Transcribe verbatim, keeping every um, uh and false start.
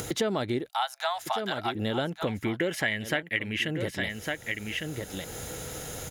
तेच्या मागीर Assagao father आग्नेलांत computer सायन्साक admission घेतलें.